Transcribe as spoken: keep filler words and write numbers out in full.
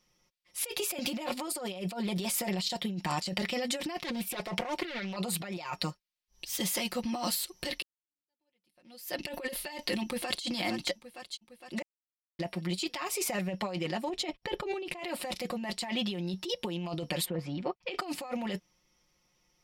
Se ti senti nervoso e hai voglia di essere lasciato in pace perché la giornata è iniziata proprio nel modo sbagliato. Se sei commosso perché ti fanno sempre quell'effetto e non puoi farci niente. Puoi farci, puoi farci. La pubblicità si serve poi della voce per comunicare offerte commerciali di ogni tipo in modo persuasivo e con formule